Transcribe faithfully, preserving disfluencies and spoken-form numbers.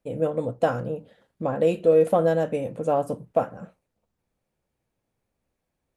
也没有那么大，你买了一堆放在那边也不知道怎么办啊。